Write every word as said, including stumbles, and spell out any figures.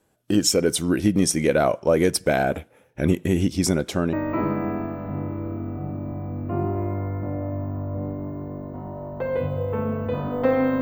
he said it's he needs to get out. Like, it's bad. And he, he he's an attorney.